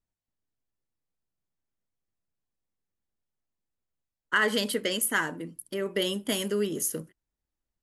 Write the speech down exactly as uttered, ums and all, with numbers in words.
A gente bem sabe, eu bem entendo isso.